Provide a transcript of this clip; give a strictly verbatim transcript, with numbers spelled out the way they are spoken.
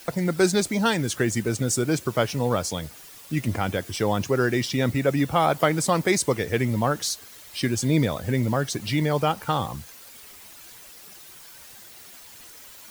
talking the business behind this crazy business that is professional wrestling. You can contact the show on Twitter at H T M P W Pod, find us on Facebook at Hitting the Marks, shoot us an email at hitting the marks at gmail dot com.